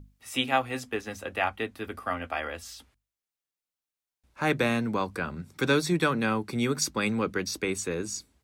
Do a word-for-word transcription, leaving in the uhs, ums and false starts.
to see how his business adapted to the coronavirus. Hi Ben, welcome. For those who don't know, can you explain what BridgeSpace is?